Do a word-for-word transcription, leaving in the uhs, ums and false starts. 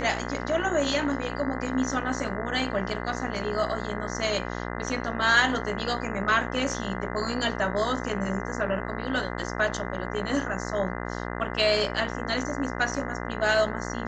Yo, yo lo veía más bien como que es mi zona segura y cualquier cosa le digo, oye, no sé, me siento mal o te digo que me marques y te pongo en altavoz que necesitas hablar conmigo, lo despacho, pero tienes razón, porque al final este es mi espacio más privado, más